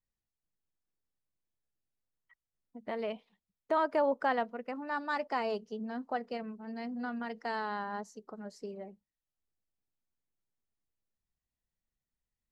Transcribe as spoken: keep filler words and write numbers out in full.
Dale. Tengo que buscarla porque es una marca X, no es cualquier, no es una marca así conocida.